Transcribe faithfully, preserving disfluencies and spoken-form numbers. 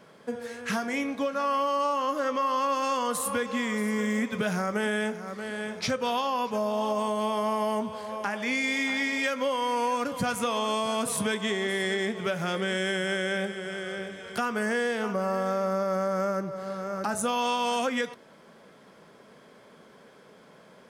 همین گناه ماست بگید به همه که بابام علی مرتضاست بگید به همه غم من عزای